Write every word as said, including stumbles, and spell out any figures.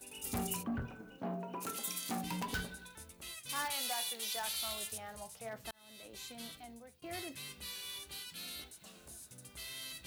Hi, I'm Doctor DeGiacomo with the Animal Care Foundation, and we're here to